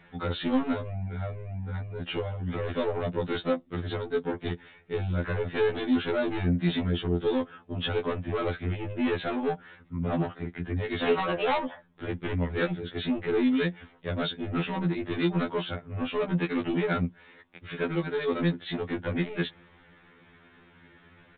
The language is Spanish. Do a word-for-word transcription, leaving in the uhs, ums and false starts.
ocasión han, han, han hecho, han realizado una protesta precisamente porque en la carencia de medios era evidentísima y sobre todo un chaleco antibalas que hoy en día es algo, vamos, que, que tenía que ser primordial. primordial, es que es increíble y además, y no solamente, y te digo una cosa, no solamente que lo tuvieran, fíjate lo que te digo también, sino que también les